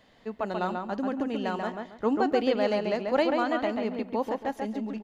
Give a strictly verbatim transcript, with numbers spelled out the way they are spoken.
பண்ணலாம். அது மட்டும் இல்லாம ரொம்ப பெரிய வேலைகளை குறைவான டைம்ல எப்படி பெர்ஃபெக்ட்டா செஞ்சு முடிக்க